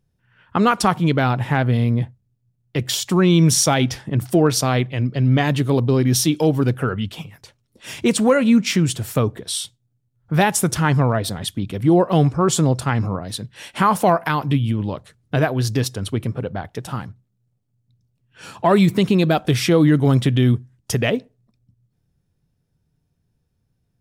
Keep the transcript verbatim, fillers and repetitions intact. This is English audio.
I'm not talking about having extreme sight and foresight and, and magical ability to see over the curve. You can't. It's where you choose to focus. That's the time horizon I speak of, your own personal time horizon. How far out do you look? Now, that was distance. We can put it back to time. Are you thinking about the show you're going to do today?